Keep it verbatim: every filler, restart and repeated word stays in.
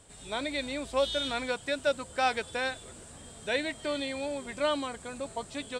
ನನಗೆ ನೀವು ಸೋತರೆ ನನಗೆ ಅತ್ಯಂತ ದುಃಖ ಆಗುತ್ತೆ. ದಯವಿಟ್ಟು ನೀವು ವಿಡ್ರಾ ಮಾಡ್ಕೊಂಡು ಪಕ್ಷದ ಜೊತೆ